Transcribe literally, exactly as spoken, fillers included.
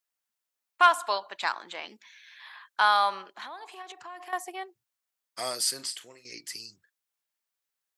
Possible, but challenging. Um, how long have you had your podcast again? Uh, since twenty eighteen.